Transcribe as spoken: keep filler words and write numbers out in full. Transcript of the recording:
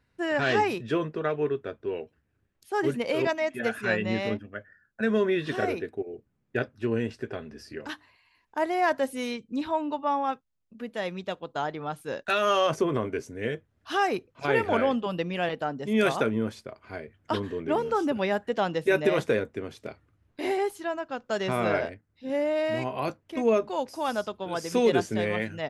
はい、はい。ジョン・トラボルタとオリそうですね、映画のやつですよはい、ニュートン・ね。ジョンが、あれもミュージカルではい。こう、や、上演してたんですよ。あ、あれ、私、日本語版は舞台見たことあります。ああ、そうなんですね。はい。それもロンはいはい。ドンで見られたんです見ました、か？見ました。はい。あ、ロンドンでロンドンで見ました。もやってたんですね。やってました、やってました。えー、知らなかったです。へはい。まえ、あ、あと結は、構コアなとこまで見そそうでてらっしゃいますすね。ね。